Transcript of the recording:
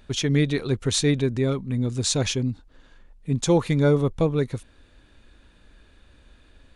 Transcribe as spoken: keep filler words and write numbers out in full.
which immediately preceded the opening of the session, in talking over public affairs.